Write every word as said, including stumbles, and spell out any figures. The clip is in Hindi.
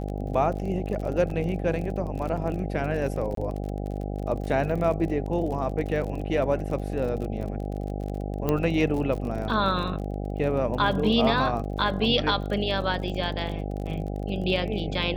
बात ये है कि अगर नहीं करेंगे तो हमारा हाल भी चाइना जैसा होगा। अब चाइना में अभी देखो वहाँ पे क्या उनकी आबादी सबसे ज्यादा दुनिया में, उन्होंने ये रूल अपनाया हाँ कि अब हम लोग अभी ना हाँ अभी हम अपनी आबादी ज्यादा है इंडिया की नहीं चाइना